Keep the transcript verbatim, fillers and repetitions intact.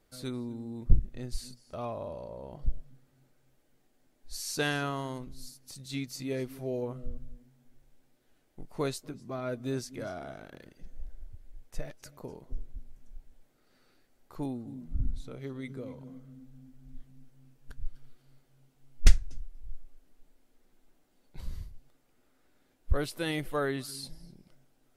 to install sounds to G T A four requested by this guy, Tactical. Cool. So here we go. First thing first,